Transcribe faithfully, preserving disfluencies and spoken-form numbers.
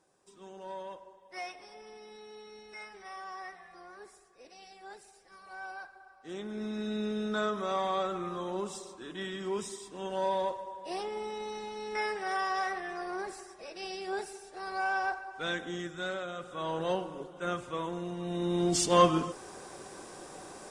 فإن مع العسر يسرا إن مع العسر يسرا إن مع العسر يسرا فإذا فرغت فانصب